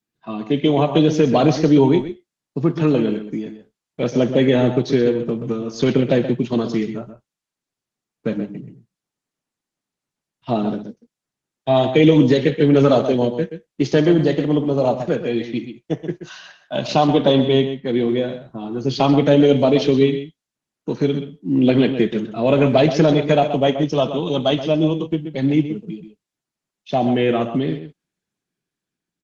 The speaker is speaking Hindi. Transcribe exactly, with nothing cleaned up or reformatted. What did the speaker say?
हाँ, क्योंकि वहां पे जैसे बारिश कभी हो गई तो फिर ठंड लगने लगती है, तो ऐसा लगता है कि हाँ कुछ मतलब स्वेटर टाइप का कुछ होना चाहिए था पहनने के लिए। हाँ रहता था। हाँ, कई लोग जैकेट पे भी नजर आते हैं वहां पे, इस टाइम पे भी जैकेट में लोग नजर आते रहते हैं ऋषि शाम के टाइम पे कभी हो गया। हाँ, जैसे शाम के टाइम में अगर बारिश हो गई तो फिर लगने लगती है ठंड। और अगर बाइक चलाने, खैर आप तो बाइक नहीं चलाते हो, अगर बाइक चलानी हो तो फिर पहननी ही पड़ती है शाम में, रात में।